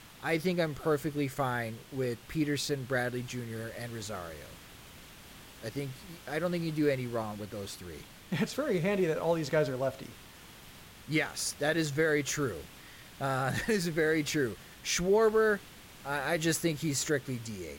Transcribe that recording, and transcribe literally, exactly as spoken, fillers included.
I think I'm perfectly fine with Peterson, Bradley Junior, and Rosario. I think I don't think you do any wrong with those three. It's very handy that all these guys are lefty. Yes, that is very true. Uh, that is very true. Schwarber, I, I just think he's strictly D